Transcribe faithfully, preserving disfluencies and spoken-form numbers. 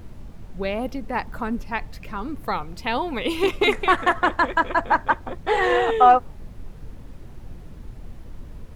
Where did that contact come from? Tell me. oh,